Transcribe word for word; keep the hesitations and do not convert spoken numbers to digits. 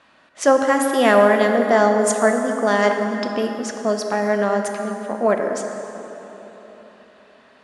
So past the hour, and Emma Bell was heartily glad when the debate was closed by Arnaud's coming for orders.